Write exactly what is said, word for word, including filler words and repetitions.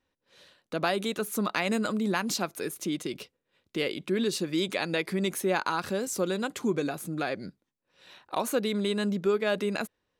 Dabei geht es zum einen um die Landschaftsästhetik. Der idyllische Weg an der Königsseer Ache solle naturbelassen bleiben. Außerdem lehnen die Bürger den